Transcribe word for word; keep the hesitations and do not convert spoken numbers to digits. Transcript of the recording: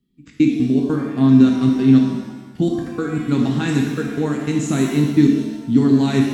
speak more on the, on the, you know, pull the curtain, you know, behind the curtain, more insight into your life